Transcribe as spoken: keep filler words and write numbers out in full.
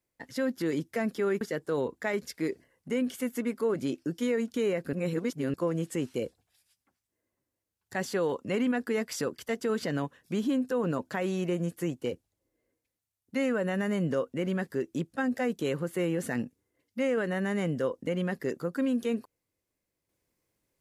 小中一貫教育者等改築、電気設備工事請負契約の不運行について、仮称練馬区役所北庁舎の備品等の買い入れについて、令和ななねん度練馬区一般会計補正予算、令和ななねん度練馬区国民健康